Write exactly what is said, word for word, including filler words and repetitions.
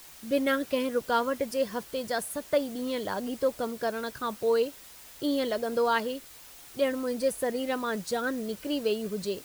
बिना कंहिं रुकावट जे हफ़्ते जा सत ई ॾींहं लाॻीतो कम करण खां पोइ इएं लॻंदो आहे, ॼणु मुंहिंजे सरीर मां जान निकिरी वेई हुजे।